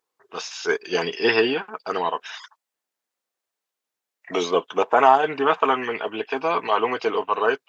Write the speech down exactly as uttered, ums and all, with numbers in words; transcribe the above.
بس يعني إيه هي؟ أنا ما أعرفش. بالضبط، بس أنا عندي مثلًا من قبل كده معلومة الoverride